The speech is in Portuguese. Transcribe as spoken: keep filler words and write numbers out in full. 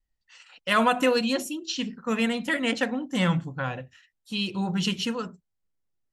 É uma teoria científica que eu vi na internet há algum tempo, cara. Que o objetivo.